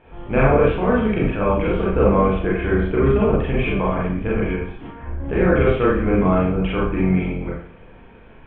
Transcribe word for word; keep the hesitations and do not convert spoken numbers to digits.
Now, as far as we can tell, just like the Among Us pictures, there was no intention behind these images. They are just our human minds interpreting meaning with